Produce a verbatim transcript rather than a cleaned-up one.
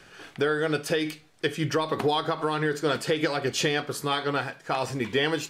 They're going to take, if you drop a quadcopter on here, it's going to take it like a champ. It's not going to cause any damage